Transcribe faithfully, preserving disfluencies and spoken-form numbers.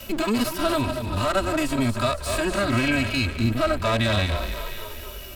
గమ్యస్థానం భారతదేశం యొక్క సెంట్రల్ రైల్వేకి ప్రధాన కార్యాలయం.